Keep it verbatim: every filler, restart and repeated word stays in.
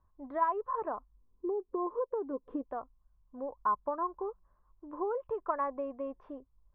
Driver, ମୁଁ ବହୁତ ଦୁଃଖିତ। ମୁଁ ଆପଣଙ୍କୁ ଭୁଲ ଠିକଣା ଦେଇ ଦେଇଛି।